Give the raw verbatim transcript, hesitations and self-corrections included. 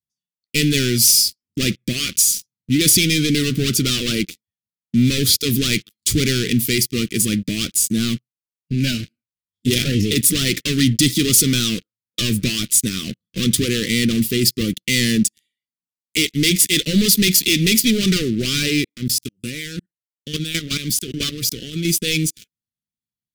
and there's like bots. You guys seen any of the new reports about like most of like Twitter and Facebook is like bots now? No. It's yeah, crazy. It's like a ridiculous amount of bots now on Twitter and on Facebook, and it makes it almost makes it makes me wonder why I'm still there on there, why I'm still why we're still on these things.